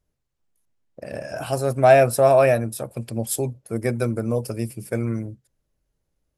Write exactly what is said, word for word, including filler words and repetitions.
آه، حصلت معايا بصراحة. اه يعني بصراحة كنت مبسوط جدا بالنقطة دي في الفيلم.